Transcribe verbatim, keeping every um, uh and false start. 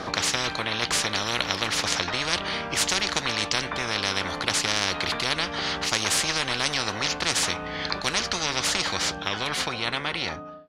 Casada con el ex senador Adolfo Saldívar, histórico militante de la democracia cristiana, fallecido en el año dos mil trece. Con él tuvo dos hijos, Adolfo y Ana María.